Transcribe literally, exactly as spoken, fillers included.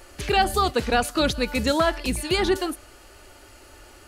Красоток, роскошный кадиллак и свежий танц...